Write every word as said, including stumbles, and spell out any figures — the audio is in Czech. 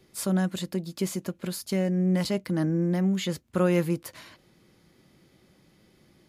co ne, protože to dítě si to prostě neřekne, nemůže projevit